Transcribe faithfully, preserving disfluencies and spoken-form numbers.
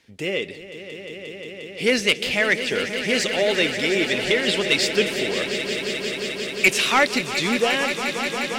did. Here's their character. Here's all they gave, and here's what they stood for. It's hard to do that